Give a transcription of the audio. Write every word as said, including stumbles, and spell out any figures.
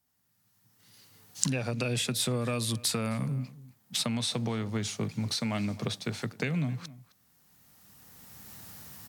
Я гадаю, що цього разу це само собою вийшло максимально просто ефективно.